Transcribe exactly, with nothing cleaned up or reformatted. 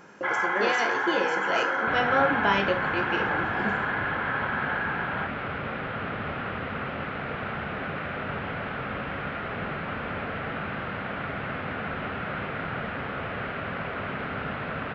Yeah, he is. Like, my mom buy the creepy from him.